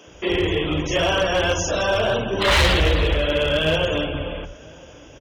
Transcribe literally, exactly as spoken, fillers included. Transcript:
الجسد